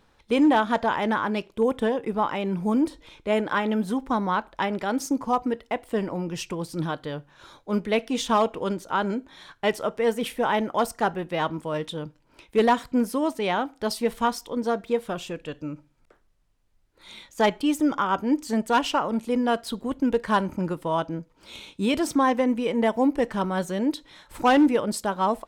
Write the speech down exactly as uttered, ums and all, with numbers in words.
Linda hatte eine Anekdote über einen Hund, der in einem Supermarkt einen ganzen Korb mit Äpfeln umgestoßen hatte. Und Blackie schaut uns an, als ob er sich für einen Oscar bewerben wollte. Wir lachten so sehr, dass wir fast unser Bier verschütteten. Seit diesem Abend sind Sascha und Linda zu guten Bekannten geworden. Jedes Mal, wenn wir in der Rumpelkammer sind, freuen wir uns darauf,